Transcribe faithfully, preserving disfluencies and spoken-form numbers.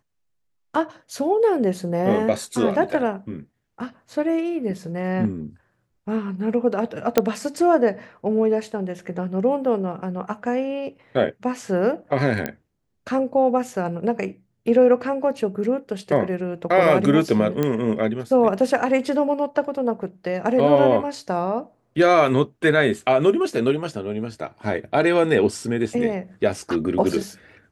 あ、そうなんですうん、バね。スツあ、アーみたいな。だったら、うん。あ、それいいですね。うん。あ、なるほど。あと、あとバスツアーで思い出したんですけど、あのロンドンの、あの赤いはい。バス、あ、はいはい。観光バス、あのなんかい、いろいろ観光地をぐるっとしてくあ、れるところああ、ありぐるっとま、うます？んうん、ありますそう、ね。私、あれ一度も乗ったことなくって、あれ乗られああ、ました？いやー、乗ってないです。あ、乗りましたよ、乗りました、乗りました。はい。あれはね、おすすめですね。ええ。あ、安くぐるぐる。おすす。